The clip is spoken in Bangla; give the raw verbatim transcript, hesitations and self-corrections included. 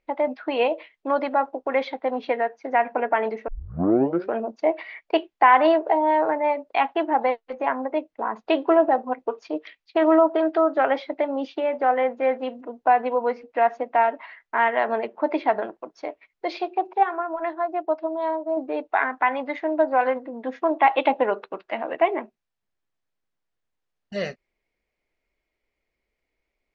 সাথে ধুয়ে নদী বা পুকুরের সাথে মিশে যাচ্ছে, যার ফলে পানি দূষণ দূষণ হচ্ছে। ঠিক তারই আহ, মানে একই ভাবে যে আমরা যে প্লাস্টিক গুলো ব্যবহার করছি, সেগুলো কিন্তু জলের সাথে মিশিয়ে জলের যে জীব বা জীববৈচিত্র্য আছে তার আর আহ, মানে ক্ষতি সাধন করছে। তো সেক্ষেত্রে আমার মনে হয় যে প্রথমে আমাদের যে পা- পানি দূষণ বা জলের দূষণটা এটাকে রোধ করতে হবে, তাই না? হ্যাঁ,